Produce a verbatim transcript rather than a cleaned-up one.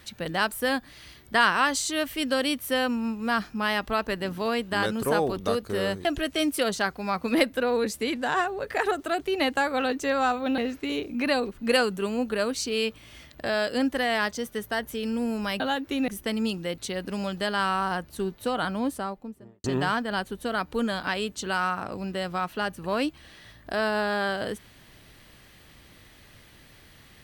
și pedeapsă. Da, aș fi dorit să na, mai aproape de voi, dar metrou, nu s-a putut. Dacă... Suntem pretențioși acum cu metrou, știi? Da, măcar o trotinetă acolo, ceva până, știi? Greu, greu drumul, greu și uh, între aceste stații nu mai la tine există nimic. Deci drumul de la Țuțora, nu? Sau cum se numește? Mm. Da, de la Țuțora până aici, la unde vă aflați voi. Uh,